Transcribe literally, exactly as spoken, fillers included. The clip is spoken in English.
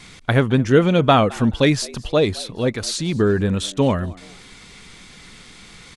I have been driven about from place to place like a seabird in a storm.